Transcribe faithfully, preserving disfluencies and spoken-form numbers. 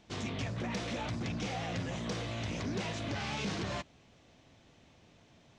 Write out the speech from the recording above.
to get back up again. Let's break.